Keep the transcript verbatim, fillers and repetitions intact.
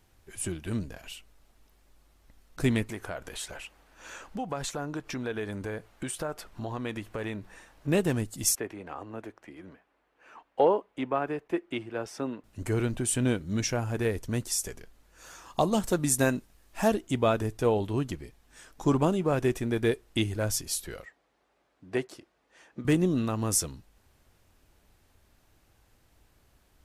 üzüldüm der. Kıymetli kardeşler, bu başlangıç cümlelerinde Üstad Muhammed İkbal'in ne demek istediğini anladık değil mi? O, ibadette ihlasın görüntüsünü müşahede etmek istedi. Allah da bizden her ibadette olduğu gibi, kurban ibadetinde de ihlas istiyor. De ki, benim namazım,